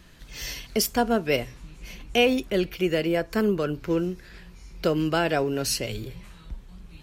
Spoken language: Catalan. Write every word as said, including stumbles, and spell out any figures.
Estava bé. Ell el cridaria a tan bon punt tombara un ocell.